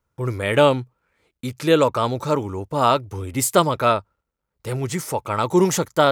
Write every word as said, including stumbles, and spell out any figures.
पूण मॅडम, इतल्या लोकांमुखार उलोवपाक भंय दिसता म्हाका. ते म्हजी फकाणां करूंक शकतात.